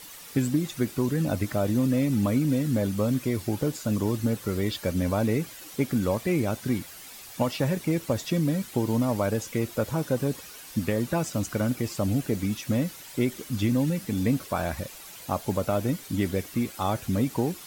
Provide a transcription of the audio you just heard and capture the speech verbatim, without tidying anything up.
इस बीच विक्टोरियन अधिकारियों ने मई में मेलबर्न के होटल संगरोध में प्रवेश करने वाले एक लौटे यात्री और शहर के पश्चिम में कोरोना वायरस के तथाकथित डेल्टा संस्करण के समूह के बीच में एक जीनोमिक लिंक पाया है। आपको बता दें, ये व्यक्ति आठ मई को